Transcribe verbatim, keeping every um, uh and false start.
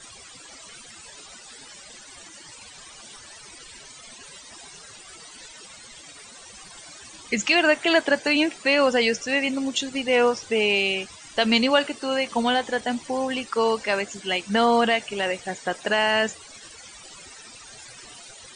Es que verdad que la trata bien feo, o sea, yo estuve viendo muchos videos de, también igual que tú, de cómo la trata en público, que a veces la ignora, que la deja hasta atrás.